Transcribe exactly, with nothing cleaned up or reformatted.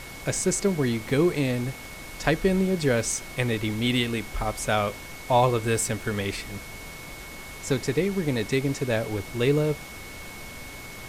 a system where you go in, type in the address, and it immediately pops out all of this information. So today we're going to dig into that with Layla.